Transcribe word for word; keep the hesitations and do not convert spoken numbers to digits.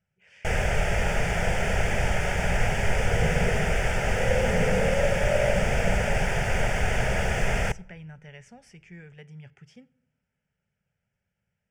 C'est pas inintéressant, c'est que Vladimir Poutine